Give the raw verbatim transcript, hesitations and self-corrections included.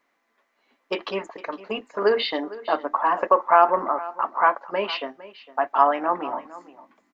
It gives the complete solution of the classical problem of approximation by polynomials.